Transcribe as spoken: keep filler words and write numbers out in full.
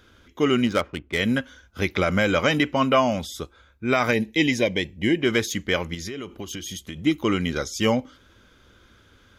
Les colonies africaines réclamaient leur indépendance. La reine Élisabeth deux devait superviser le processus de décolonisation.